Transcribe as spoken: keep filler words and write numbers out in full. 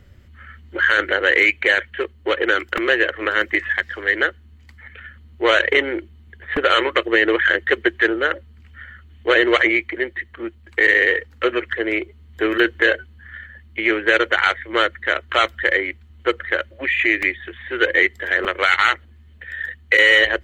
maxaan dhahdaa ay gaarto waa inaan annaga run ahaantiis xakamayna waa in sida aan u dhaqmayno waxaan ka bedelnaa waa in wacyigelinta guud ee cudurkani dawladda iyo wasaaradda caafimaadka qaabka ay dadka ugu sheegayso sida ay tahay la raacaa ee